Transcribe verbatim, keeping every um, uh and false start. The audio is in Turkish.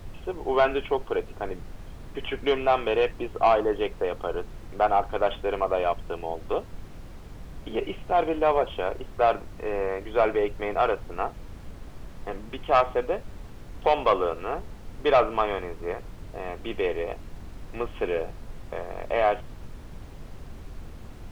İşte bu bence çok pratik. Hani küçüklüğümden beri hep biz ailecek de yaparız. Ben arkadaşlarıma da yaptığım oldu. Ya ister bir lavaşa, ister e, güzel bir ekmeğin arasına yani bir kasede ton balığını, biraz mayonezi, e, biberi, mısırı, e, eğer